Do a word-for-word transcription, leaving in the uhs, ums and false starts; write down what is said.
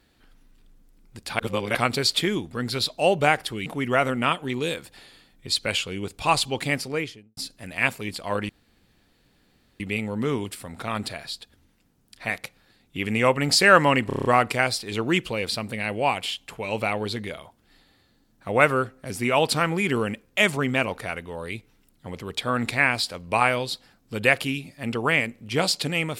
The title of the contest, too, brings us all back to a week we'd rather not relive, especially with possible cancellations and athletes already being removed from contest. Heck, even the opening ceremony broadcast is a replay of something I watched twelve hours ago. However, as the all-time leader in every medal category, and with the return cast of Biles, Ledecky, and Durant, just to name a